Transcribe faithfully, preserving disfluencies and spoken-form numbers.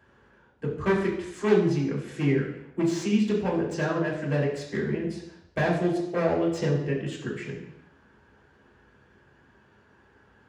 The perfect frenzy of fear, which seized upon the town after that experience, baffles all attempt at description.